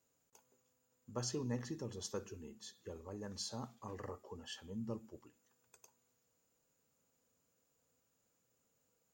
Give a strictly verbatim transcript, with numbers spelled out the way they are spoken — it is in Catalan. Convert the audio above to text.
Va ser un èxit als Estats Units i el va llançar al reconeixement del públic.